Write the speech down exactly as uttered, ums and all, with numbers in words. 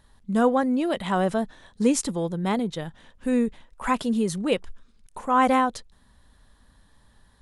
No one knew it, however, least of all the manager, who, cracking his whip, cried out,